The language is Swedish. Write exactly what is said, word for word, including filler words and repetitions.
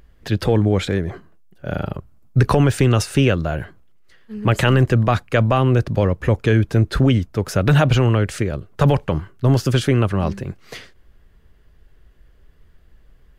till tolv år säger vi. Uh, det kommer finnas fel där. Mm. Man kan inte backa bandet bara och plocka ut en tweet och säga den här personen har gjort fel. Ta bort dem. De måste försvinna från allting.